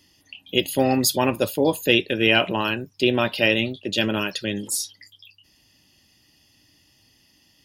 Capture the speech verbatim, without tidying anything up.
It forms one of the four feet of the outline demarcating the Gemini twins.